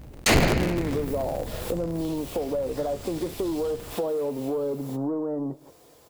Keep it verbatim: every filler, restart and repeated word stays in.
resolved in a meaningful way that I think if they were spoiled would ruin